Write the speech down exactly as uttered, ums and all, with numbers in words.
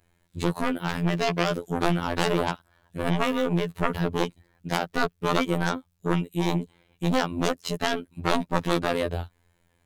ᱡᱚᱠᱷᱚᱱ ᱟᱦᱢᱮᱫᱟᱵᱟᱫ ᱩᱰᱟᱹᱱ ᱟᱰᱟ ᱨᱮᱭᱟᱜ ᱨᱟᱱᱣᱮ ᱨᱮ ᱢᱤᱫ ᱯᱷᱩᱴ ᱦᱟᱹᱵᱤᱡ ᱫᱟᱜ ᱛᱮ ᱯᱮᱨᱮᱡ ᱮᱱᱟ ᱩᱱ ᱤᱧ ᱤᱧᱟᱹᱜ ᱢᱮᱫ ᱪᱮᱛᱟᱱ ᱵᱟᱹᱧ ᱯᱟᱹᱛᱭᱟᱹᱣ ᱫᱟᱲᱮᱭᱟᱫᱟ।